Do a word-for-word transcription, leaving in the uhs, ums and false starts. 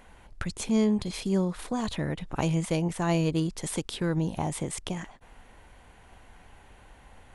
pretend to feel flattered by his anxiety to secure me as his guest.